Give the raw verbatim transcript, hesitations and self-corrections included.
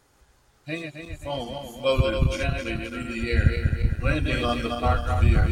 Paying forward, floated gently into the air, landing on the parked vehicle.